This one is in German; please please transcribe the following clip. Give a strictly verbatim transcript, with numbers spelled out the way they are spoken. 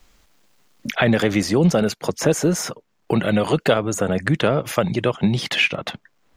Eine Revision seines Prozesses und eine Rückgabe seiner Güter fanden jedoch nicht statt.